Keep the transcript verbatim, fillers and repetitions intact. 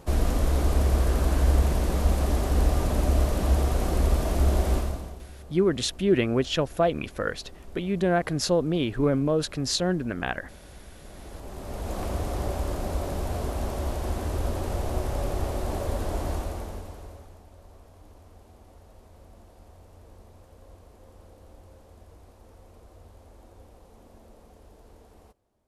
You are disputing which shall fight me first, but you do not consult me, who am most concerned in the matter.